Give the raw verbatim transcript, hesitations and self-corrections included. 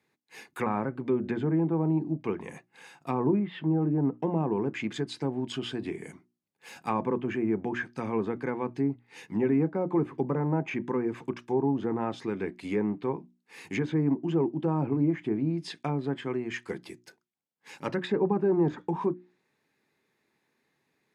Clark byl dezorientovaný úplně a Louis měl jen o málo lepší představu, co se děje. A protože je Bosch tahal za kravaty, měli jakákoliv obrana či projev odporu za následek jen to, že se jim uzel utáhl ještě víc a začali je škrtit. A tak se oba téměř ochotně